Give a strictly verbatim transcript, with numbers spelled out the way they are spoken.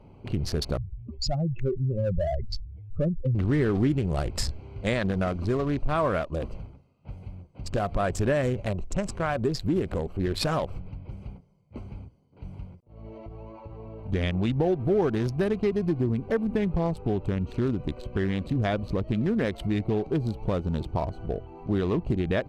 Locking system, side curtain airbags, front and rear reading lights, and an auxiliary power outlet. Stop by today and test drive this vehicle for yourself. Dan Wiebold Ford is dedicated to doing everything possible to ensure that the experience you have selecting your next vehicle is as pleasant as possible. We are located at